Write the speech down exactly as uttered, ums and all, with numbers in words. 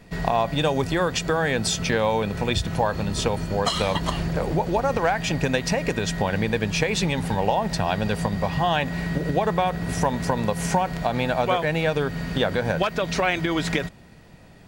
Uh, you know, with your experience, Joe, in the police department and so forth, uh, what, what other action can they take at this point? I mean, they've been chasing him for a long time, and they're from behind. What about from from the front? I mean, are well, there any other? Yeah, go ahead. What they'll try and do is get